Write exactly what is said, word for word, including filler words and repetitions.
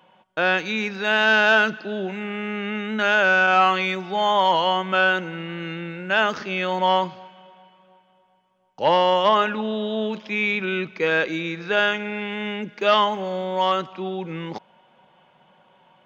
أَإِذَا كُنَّا عِظَامًا نَخِرَةً قَالُوا تِلْكَ إِذًا كَرَّةٌ